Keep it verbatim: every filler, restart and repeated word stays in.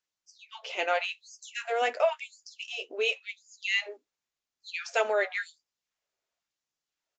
You cannot eat yeah, they're like, "Oh, do you eat wheat, wheat skin, you know, somewhere in your"